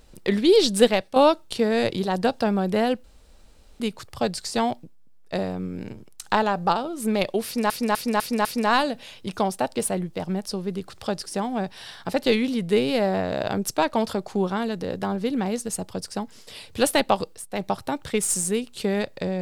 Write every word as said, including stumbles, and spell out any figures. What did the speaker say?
lui, je dirais pas qu'il adopte un modèle des coûts de production euh, à la base, mais au final, final, final, final, final, il constate que ça lui permet de sauver des coûts de production. Euh, en fait, il a eu l'idée, euh, un petit peu à contre-courant, là, de, d'enlever le maïs de sa production. Puis là, c'est, impor- c'est important de préciser que... Euh,